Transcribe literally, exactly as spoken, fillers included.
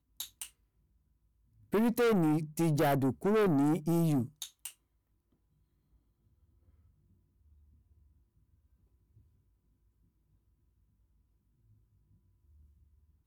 Bírítéènì ti jàdù kúrò ní E U.